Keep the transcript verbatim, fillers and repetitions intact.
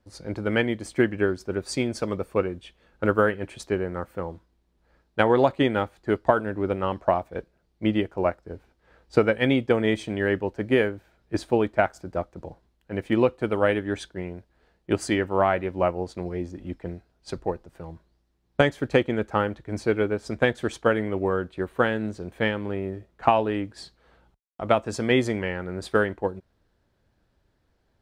and to the many distributors that have seen some of the footage and are very interested in our film. Now, we're lucky enough to have partnered with a nonprofit, Media Collective, so that any donation you're able to give is fully tax deductible. And if you look to the right of your screen, you'll see a variety of levels and ways that you can support the film. Thanks for taking the time to consider this, and thanks for spreading the word to your friends and family, colleagues, about this amazing man and this very important